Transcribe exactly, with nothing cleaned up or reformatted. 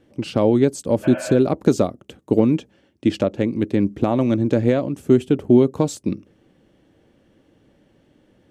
Schau jetzt offiziell abgesagt. Grund: Die Stadt hängt mit den Planungen hinterher und fürchtet hohe Kosten.